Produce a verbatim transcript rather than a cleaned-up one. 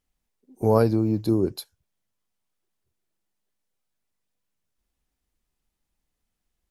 Why do you do it?